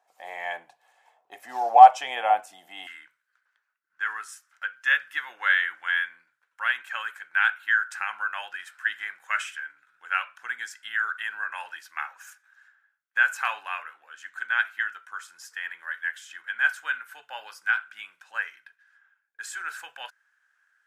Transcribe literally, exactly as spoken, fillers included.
And if you were watching it on T V, there was a dead giveaway when Brian Kelly could not hear Tom Rinaldi's pregame question without putting his ear in Rinaldi's mouth. That's how loud it was. You could not hear the person standing right next to you. And that's when football was not being played. As soon as football